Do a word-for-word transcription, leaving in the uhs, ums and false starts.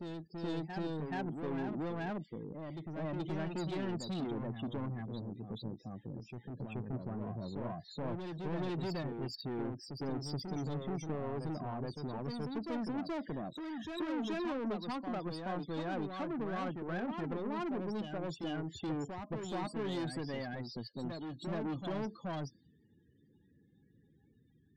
to, to, to have it for you, will have it for you. Uh, because I, uh, because I can guarantee you that you don't have one hundred percent confidence that you're complying with that law. So the way to do that is to build systems and controls and audits and all the sorts of things that we talk about. So in general, when we talk about responsible A I, we covered a lot of ground here, but a lot of it really falls down to the proper use of A I systems so that we don't cause